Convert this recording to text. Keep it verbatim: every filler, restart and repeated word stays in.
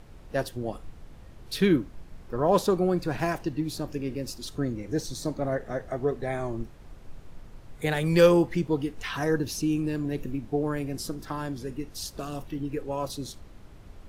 That's one. Two, they're also going to have to do something against the screen game. This is something I, I, I wrote down, and I know people get tired of seeing them. They can be boring, and sometimes they get stuffed and you get losses.